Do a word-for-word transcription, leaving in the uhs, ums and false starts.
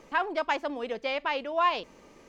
ถ้ามึงจะไปสมุยเดี๋ยวเจ๊ไปด้วย